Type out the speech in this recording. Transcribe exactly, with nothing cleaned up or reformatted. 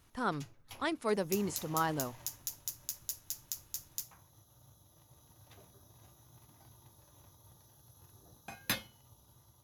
Come, I'm for the Venus de Milo.